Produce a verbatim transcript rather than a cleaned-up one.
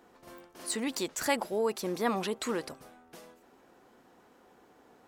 Celui qui est très gros et qui aime bien manger tout le temps.